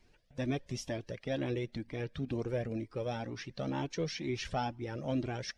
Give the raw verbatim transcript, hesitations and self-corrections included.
de megtiszteltek jelenlétükkel Tudor Veronika városi tanácsos és Fábián András